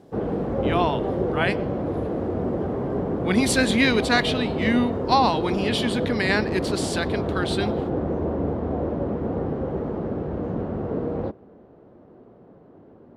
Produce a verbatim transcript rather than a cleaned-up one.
y'all, right? When he says you, it's actually you all. When he issues a command, it's a second person.